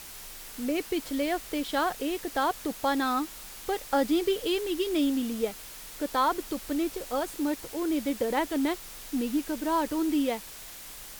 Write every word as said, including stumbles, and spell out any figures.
में पिछले हफ्ते शा एह् कताब तुप्पा ना आं पर अजें बी एह् मिगी नेईं मिली ऐ। कताब तुप्पने च असमर्थ होने दे डरै कन्नै मिगी घबराट होंदी ऐ।